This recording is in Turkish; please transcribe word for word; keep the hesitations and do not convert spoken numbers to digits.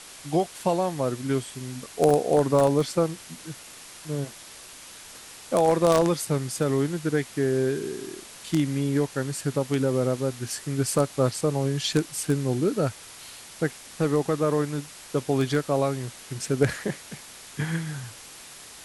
G O G falan var biliyorsun. O orada alırsan evet. Ya orada alırsan misal oyunu direkt e, kimi yok hani setup'ıyla beraber diskinde saklarsan oyun şe- senin oluyor da. Bak tabii o kadar oyunu depolayacak alan yok kimsede.